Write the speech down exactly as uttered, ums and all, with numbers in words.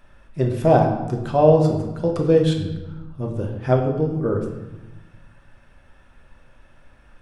In fact, the cause of the cultivation of the habitable earth